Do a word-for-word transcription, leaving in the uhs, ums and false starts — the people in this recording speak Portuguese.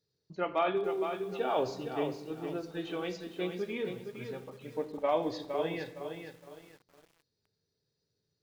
Um trabalho, um trabalho mundial, assim, tem em todas as regiões que tem turismo. Por exemplo, aqui em Portugal, Espanha,